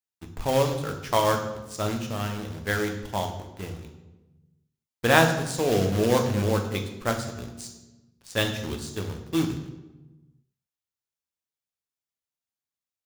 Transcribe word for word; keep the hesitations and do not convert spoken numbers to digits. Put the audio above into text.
poems are charged with sunshine and very pomp of day. But as the soul more and more takes precedence, sensuous still included,